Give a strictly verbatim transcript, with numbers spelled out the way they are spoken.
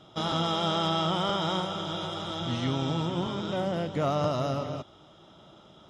यूं लगा